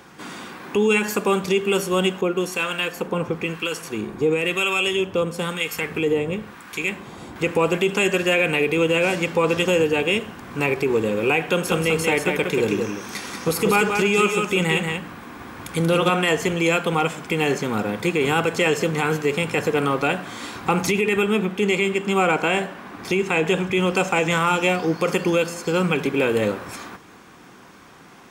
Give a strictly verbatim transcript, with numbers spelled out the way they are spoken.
To x upon three plus one equal to seven x upon fifteen plus three. ये variable वाले जो terms हैं हम एक साइड पे ले जाएंगे, ठीक है। ये पॉजिटिव था इधर जाएगा नेगेटिव हो जाएगा, ये पॉजिटिव था इधर जाके नेगेटिव हो जाएगा। लाइक टर्म्स हमने एक साइड पे इकट्ठी कर ली। उसके बाद थ्री और फिफ्टीन है, इन दोनों का हमने एलसीएम लिया तो हमारा फिफ्टीन एलसीएम आ रहा है, ठीक है। यहाँ बच्चे एलसीएम ध्यान से देखें कैसे करना होता है। हम थ्री के टेबल में फिफ्टीन देखेंगे कितनी बार आता है, थ्री फाइव जो फिफ्टीन होता है, फाइव यहाँ आ गया, ऊपर से टू एक्स के साथ मल्टीप्लाई हो जाएगा।